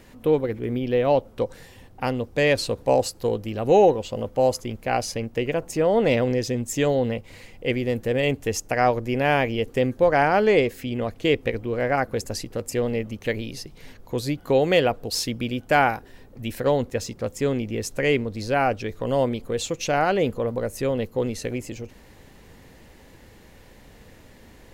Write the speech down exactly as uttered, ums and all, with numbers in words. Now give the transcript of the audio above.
ottobre duemilaotto hanno perso posto di lavoro, sono posti in cassa integrazione, è un'esenzione evidentemente straordinaria e temporale fino a che perdurerà questa situazione di crisi, così come la possibilità di fronte a situazioni di estremo disagio economico e sociale in collaborazione con i servizi sociali